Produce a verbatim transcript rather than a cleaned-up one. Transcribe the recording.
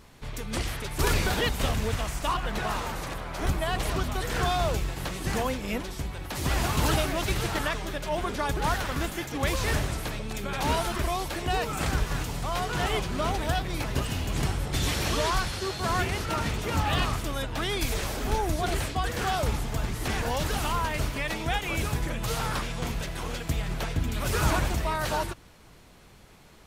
Hits him with a stopping block. Connects with the throw. Going in? Were they looking to connect with an overdrive arc from this situation? Oh, the throw connects. Oh, they blow heavy. Rock super hard incoming. Excellent read. Ooh, what a smart throw. Both sides getting ready. Touch the fireball.